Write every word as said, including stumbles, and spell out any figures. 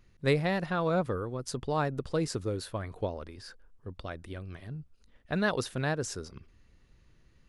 "They had, however, what supplied the place of those fine qualities," replied the young man, "and that was fanaticism."